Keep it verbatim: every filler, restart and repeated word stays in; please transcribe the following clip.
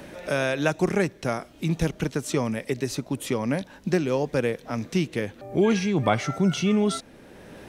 eh, la corretta interpretazione ed esecuzione delle opere antiche. Hoje, o baixo contínuos